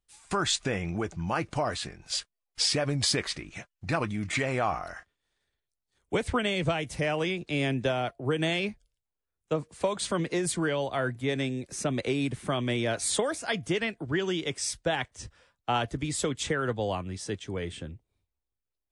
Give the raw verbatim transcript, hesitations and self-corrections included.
First Thing with Mike Parsons, seven sixty W J R. With Renee Vitale, and uh, Renee, the folks from Israel are getting some aid from a uh, source I didn't really expect uh, to be so charitable on the situation.